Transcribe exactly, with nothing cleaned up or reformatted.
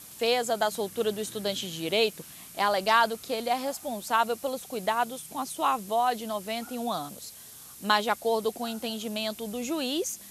defesa da soltura do estudante de Direito, é alegado que ele é responsável pelos cuidados com a sua avó de noventa e um anos. Mas, de acordo com o entendimento do juiz,